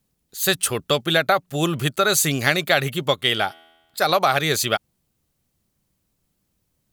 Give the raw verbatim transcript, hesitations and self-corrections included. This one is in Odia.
ସେ ଛୋଟ ପିଲାଟା ପୁଲ୍ ଭିତରେ ସିଙ୍ଘାଣି କାଢ଼ିକି ପକେଇଲା । ଚାଲ ବାହାରି ଆସିବା ।